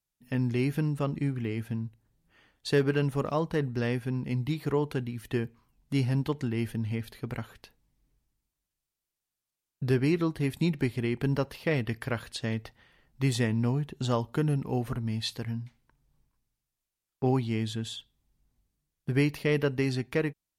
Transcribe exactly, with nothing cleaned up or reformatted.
en leven van uw leven. Zij willen voor altijd blijven in die grote liefde die hen tot leven heeft gebracht. De wereld heeft niet begrepen dat gij de kracht zijt, die zij nooit zal kunnen overmeesteren. O Jezus, weet gij dat deze kerk